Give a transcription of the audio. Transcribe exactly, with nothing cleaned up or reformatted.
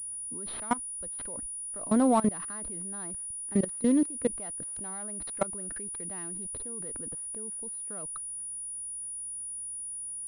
It was sharp but short, for Onawandah had his knife, and as soon as he could get the snarling, struggling creature down, he killed it with a skillful stroke.